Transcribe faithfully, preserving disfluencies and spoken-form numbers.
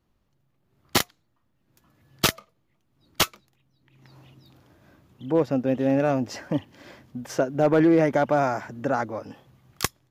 Boss, ang twenty-nine rounds. Sa W A I Kappa Dragon.